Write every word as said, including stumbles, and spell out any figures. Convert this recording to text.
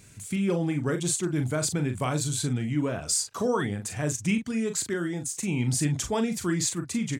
Fee-only registered investment advisors in the U S, Corient has deeply experienced teams in twenty-three strategic